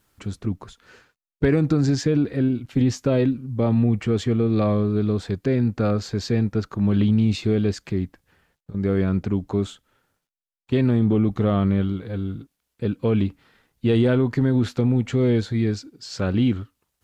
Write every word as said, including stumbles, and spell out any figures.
muchos trucos. Pero entonces el, el freestyle va mucho hacia los lados de los setentas, sesentas, como el inicio del skate, donde habían trucos que no involucraban el, el, el ollie. Y hay algo que me gusta mucho de eso y es salir